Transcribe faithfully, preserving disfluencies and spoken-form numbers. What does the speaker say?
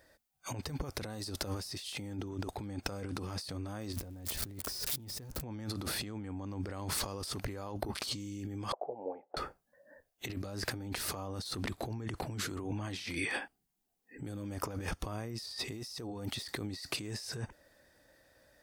Há um tempo atrás eu estava assistindo o documentário do Racionais da Netflix e em certo momento do filme o Mano Brown fala sobre algo que me marcou muito. Ele basicamente fala sobre como ele conjurou magia. Meu nome é Kleber Paz, esse é o Antes Que Eu Me Esqueça